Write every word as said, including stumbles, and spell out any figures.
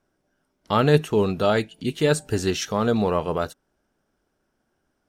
آن تورندایک یکی از پزشکان مراقبت